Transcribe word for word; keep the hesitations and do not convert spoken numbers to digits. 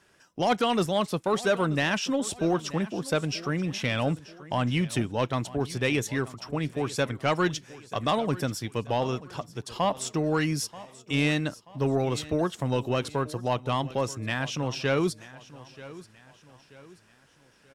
Locked On has launched the first ever national sports twenty-four seven streaming channel on YouTube. Locked On Sports Today is here for twenty-four seven coverage of not only Tennessee football, but the, the top stories in the world of sports from local experts of Locked On, plus national shows.